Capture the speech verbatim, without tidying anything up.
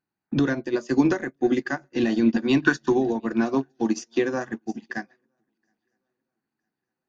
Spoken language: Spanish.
Durante la Segunda República el ayuntamiento estuvo gobernado por Izquierda Republicana.